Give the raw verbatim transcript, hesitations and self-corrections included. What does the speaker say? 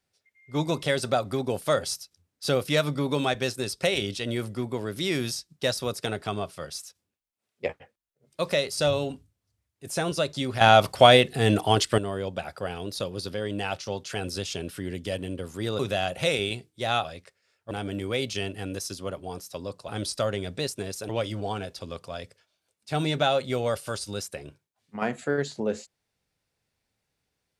Google cares about Google first. So if you have a Google My Business page and you have Google reviews, guess what's going to come up first? Yeah. Okay. So it sounds like you have quite an entrepreneurial background. So it was a very natural transition for you to get into real that, hey, yeah, like, or I'm a new agent and this is what it wants to look like. I'm starting a business and what you want it to look like. Tell me about your first listing. My first list.